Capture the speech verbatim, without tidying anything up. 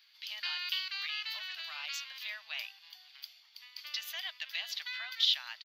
Pin on eight green over the rise in the fairway. To set up the best approach shot,